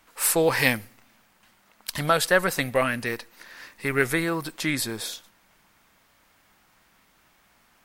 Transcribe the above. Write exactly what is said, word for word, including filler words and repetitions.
for him. In most everything Brian did, he revealed Jesus.